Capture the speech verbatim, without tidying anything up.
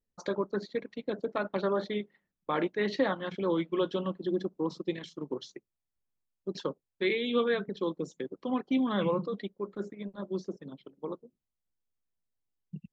কাজটা করতেছি সেটা ঠিক আছে, তার পাশাপাশি বাড়িতে এসে আমি আসলে ওইগুলোর জন্য কিছু কিছু প্রস্তুতি নেওয়া শুরু করছি, বুঝছো? তো এইভাবে আর কি চলতেছে। তো তোমার কি মনে হয় বলো তো, ঠিক করতেছি কিনা বুঝতেছি না আসলে, বলো তো।